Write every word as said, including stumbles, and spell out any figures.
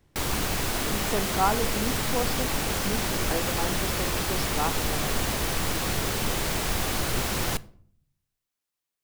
Die zentrale Dienstvorschrift ist nicht in allgemeinverständlicher Sprache gehalten.